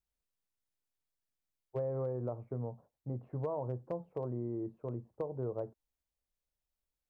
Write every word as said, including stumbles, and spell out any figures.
Ouais, ouais, largement. Mais tu vois, en restant sur les, sur les sports de raquette,